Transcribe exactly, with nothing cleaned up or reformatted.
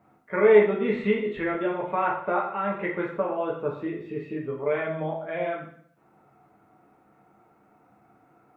Credo di sì, ce l'abbiamo fatta anche questa volta, sì, sì, sì, dovremmo... Eh...